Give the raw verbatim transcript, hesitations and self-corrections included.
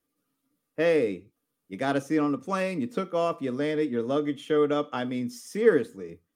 Hey, you got a seat on the plane. You took off. You landed. Your luggage showed up. I mean, seriously,